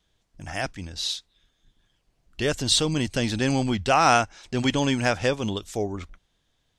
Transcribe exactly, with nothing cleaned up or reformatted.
and happiness. Death and so many things. And then when we die, then we don't even have heaven to look forward